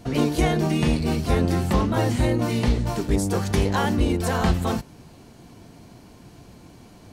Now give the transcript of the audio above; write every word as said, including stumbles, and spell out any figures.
Ich kenn die, ich kenn die von mein Handy. Du bist doch die Anita von